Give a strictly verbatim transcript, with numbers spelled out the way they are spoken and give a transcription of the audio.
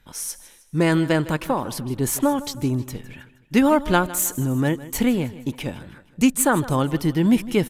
Men vänta kvar så blir det snart din tur. Du har plats nummer tre i kön. Ditt samtal betyder mycket